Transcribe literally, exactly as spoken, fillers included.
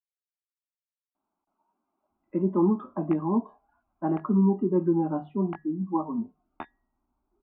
Elle est en outre adhérente à la communauté d'agglomération du Pays voironnais.